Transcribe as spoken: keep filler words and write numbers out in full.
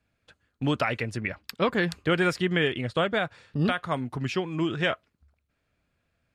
mod dig, Gantemir. Okay. Det var det, der skete med Inger Støjberg. Mm. Der kom kommissionen ud her